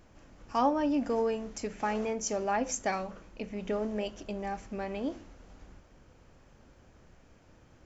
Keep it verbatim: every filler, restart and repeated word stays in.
How are you going to finance your lifestyle if you don't make enough money?